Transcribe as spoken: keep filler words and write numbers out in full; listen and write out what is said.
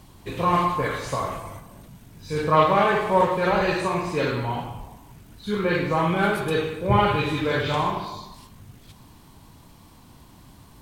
transversal. Ce travail portera essentiellement sur l'examen des points de divergence